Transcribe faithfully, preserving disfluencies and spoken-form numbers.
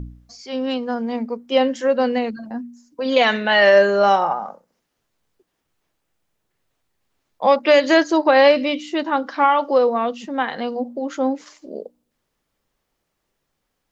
幸运的那个编织的那个呀，我也没了。哦，对，这次回 A B 去趟卡尔鬼，我要去买那个护身符。